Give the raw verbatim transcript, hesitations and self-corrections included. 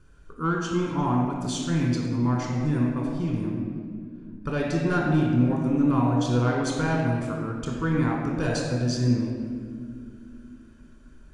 urged me on with the strains of the martial hymn of Helium, but I did not need more than the knowledge that I was battling for her to bring out the best that is in me.